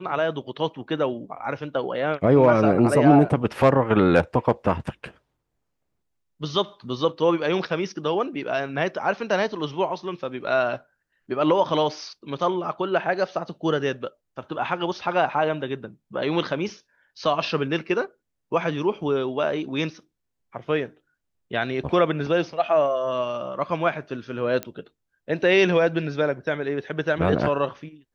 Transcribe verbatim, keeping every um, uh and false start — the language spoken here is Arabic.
عليا ضغوطات وكده، وعارف انت، وايام ايوه، مثلا نظام ان انت عليا. بتفرغ الطاقه بتاعتك. بالظبط بالظبط، هو بيبقى يوم خميس كده، هون بيبقى نهايه، عارف انت، نهايه الاسبوع اصلا، فبيبقى بيبقى اللي هو خلاص مطلع كل حاجه في ساعه الكوره ديت بقى، فبتبقى حاجه، بص، حاجه حاجه جامده جدا بقى يوم الخميس الساعه عشرة بالليل كده، واحد يروح و- وبقى ايه وينسى حرفيا. يعني الكوره بالنسبه لي بصراحه رقم واحد في ال- في الهوايات وكده. انت ايه الهوايات بالنسبه لك؟ بتعمل ايه؟ بتحب تعمل ايه انا تفرغ فيه